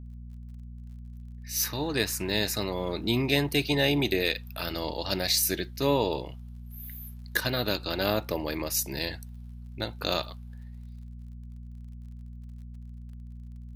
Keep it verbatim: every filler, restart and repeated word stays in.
そうですね。その人間的な意味であのお話しするとカナダかなと思いますね。なんか